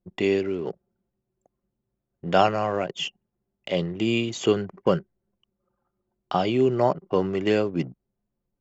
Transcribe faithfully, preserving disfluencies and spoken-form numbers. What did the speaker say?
Daryl Danaraj and Lee Shu Fen. Are you not familiar with